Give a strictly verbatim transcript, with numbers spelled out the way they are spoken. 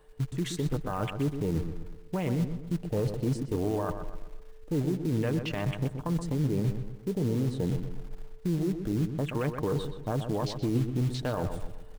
to sympathize with him when he cursed his door. There would be no chance of contending with an innocent who would be as reckless as was he himself.